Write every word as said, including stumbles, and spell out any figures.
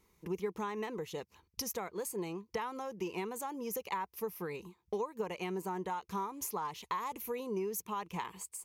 With your Prime membership. To start listening, download the Amazon Music app for free or go to amazon.com slash ad-free news podcasts.